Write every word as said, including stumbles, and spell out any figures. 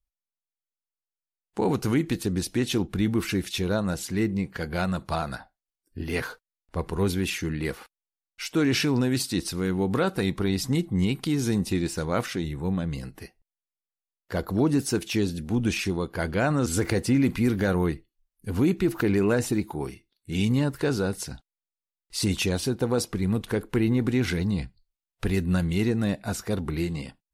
Повод выпить обеспечил прибывший вчера наследник Кагана Пана, Лех по прозвищу Лев, что решил навестить своего брата и прояснить некие заинтересовавшие его моменты. Как водится, в честь будущего Кагана закатили пир горой. Выпивка лилась рекой, и не отказаться. Сейчас это воспримут как пренебрежение, преднамеренное оскорбление.